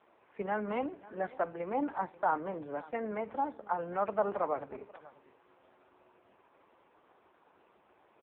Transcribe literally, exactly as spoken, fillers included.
Finalment, l'establiment està a menys de cent metres al nord del Revardit.